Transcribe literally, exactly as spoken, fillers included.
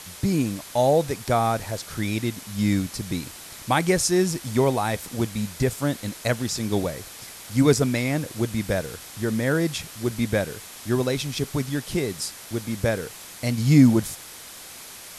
being all that God has created you to be. My guess is your life would be different in every single way. You as a man would be better. Your marriage would be better. Your relationship with your kids would be better. And you would